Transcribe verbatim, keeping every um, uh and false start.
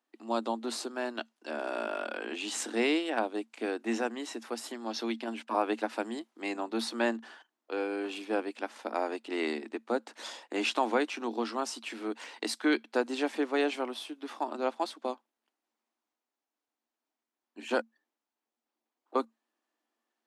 Moi, dans deux semaines, heu, j'y serai avec, heu, des amis cette fois-ci. Moi, ce week-end, je pars avec la famille, mais dans deux semaines, heu, j'y vais avec la fa avec les des potes et je t'envoie et tu nous rejoins si tu veux. Est-ce que tu as déjà fait le voyage vers le sud de Fran de la France ou pas? Ja o